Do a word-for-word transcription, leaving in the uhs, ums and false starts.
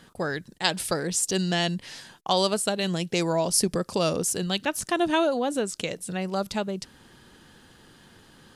awkward at first, and then all of a sudden like they were all super close, and like that's kind of how it was as kids, and I loved how they t-